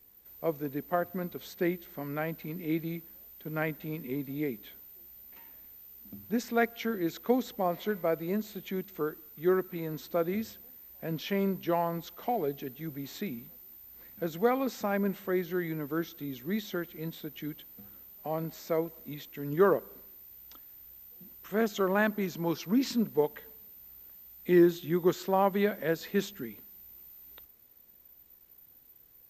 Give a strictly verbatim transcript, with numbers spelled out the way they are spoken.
of the Department of State from nineteen eighty to nineteen eighty-eight. This lecture is co-sponsored by the Institute for European Studies and Saint John's College at U B C, as well as Simon Fraser University's Research Institute on Southeastern Europe. Professor Lampe's most recent book is Yugoslavia as History.